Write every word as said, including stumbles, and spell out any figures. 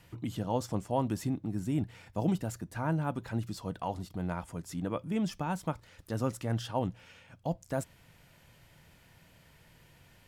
und mich heraus von vorn bis hinten gesehen. Warum ich das getan habe, kann ich bis heute auch nicht mehr nachvollziehen. Aber wem es Spaß macht, der soll es gern schauen. Ob das